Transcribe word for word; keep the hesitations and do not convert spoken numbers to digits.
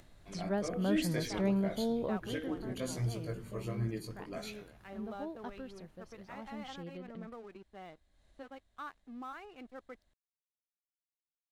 Rest motionless during the whole or greater part of the Czasem day, zatrwożony, nieco Podlasie. and the whole upper surface is often shaded and